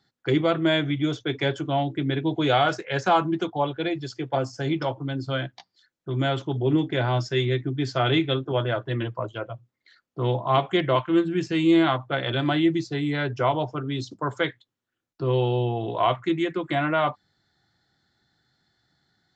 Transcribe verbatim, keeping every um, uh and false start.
कई बार मैं वीडियोस पे कह चुका हूँ कि मेरे को कोई आज ऐसा आदमी तो कॉल करे जिसके पास सही डॉक्यूमेंट्स हों, तो मैं उसको बोलूँ कि हाँ सही है, क्योंकि सारे ही गलत वाले आते हैं मेरे पास ज़्यादा। तो आपके डॉक्यूमेंट्स भी सही हैं, आपका एल एम आई ए भी सही है, जॉब ऑफर भी इज परफेक्ट, तो आपके लिए तो कनाडा